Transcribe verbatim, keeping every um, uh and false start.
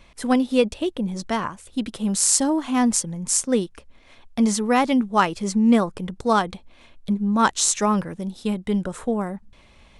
So when he had taken his bath, he became so handsome and sleek, and as red and white as milk and blood, and much stronger than he had been before.